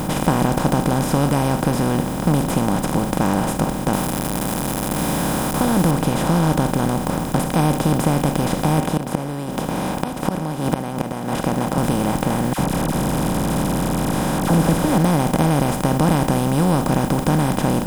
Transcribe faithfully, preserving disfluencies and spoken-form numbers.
Fáradhatatlan szolgája közül Mici Mackót választotta. Halandók és halhatatlanok, az elképzeltek és elképzelőik egyforma híven engedelmeskednek a véletlennek. Amikor füle mellett elereszte barátaim jó akaratú tanácsait,